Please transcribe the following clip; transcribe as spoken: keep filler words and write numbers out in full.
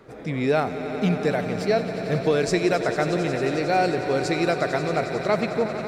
actividad interagencial en poder seguir atacando minería ilegal, en poder seguir atacando narcotráfico.